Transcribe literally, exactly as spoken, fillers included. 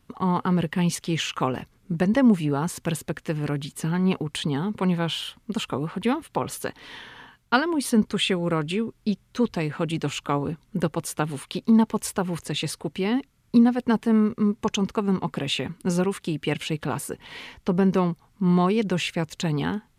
o amerykańskiej szkole. Będę mówiła z perspektywy rodzica, nie ucznia, ponieważ do szkoły chodziłam w Polsce. Ale mój syn tu się urodził i tutaj chodzi do szkoły, do podstawówki. I na podstawówce się skupię i nawet na tym początkowym okresie, zerówki i pierwszej klasy. To będą moje doświadczenia